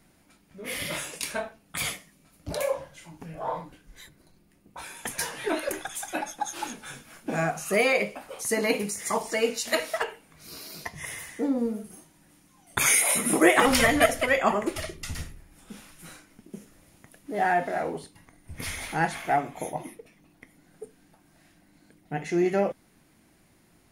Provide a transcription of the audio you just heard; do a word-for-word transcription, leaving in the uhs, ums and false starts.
No. That's it. Silly sausage. mm. Put it on then, let's put it on. The eyebrows. Nice brown colour. Make sure you don't